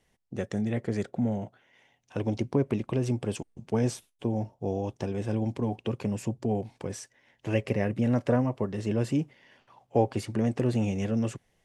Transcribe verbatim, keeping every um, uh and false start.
Ya tendría que ser como algún tipo de película sin presupuesto o tal vez algún productor que no supo pues recrear bien la trama, por decirlo así, o que simplemente los ingenieros no